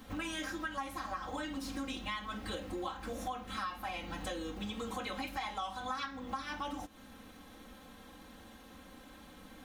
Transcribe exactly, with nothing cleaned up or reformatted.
ไม่คือมันไร้สาระเว้ยมึงคิดดูดิงานวันเกิดกูอะทุกคนพาแฟนมาเจอมีมึงคนเดียวให้แฟนรอข้างล่างมึงบ้าป่ะทุก